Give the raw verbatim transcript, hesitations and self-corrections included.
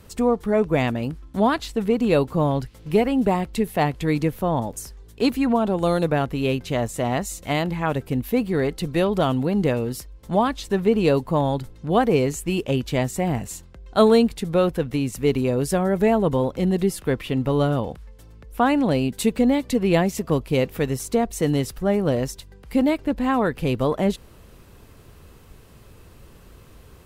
store programming, watch the video called Getting Back to Factory Defaults. If you want to learn about the H S S and how to configure it to build on Windows, watch the video called What is the H S S? A link to both of these videos are available in the description below. Finally, to connect to the Icicle kit for the steps in this playlist, connect the power cable as